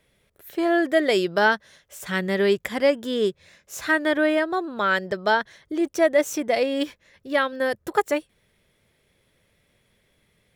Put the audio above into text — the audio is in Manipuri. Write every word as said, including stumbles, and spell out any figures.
ꯐꯤꯜꯗ ꯂꯩꯕ ꯁꯥꯟꯅꯔꯣꯏ ꯈꯔꯒꯤ ꯁꯥꯟꯅꯔꯣꯏ ꯑꯃ ꯃꯥꯟꯗꯕ ꯂꯤꯆꯠ ꯑꯁꯤꯗ ꯑꯩ ꯌꯥꯝꯅ ꯇꯨꯀꯠꯆꯩ꯫